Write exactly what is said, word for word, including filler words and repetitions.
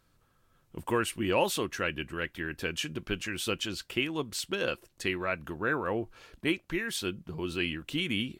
Of course, we also tried to direct your attention to pitchers such as Caleb Smith, Tayrod Guerrero, Nate Pearson, Jose Urquidy,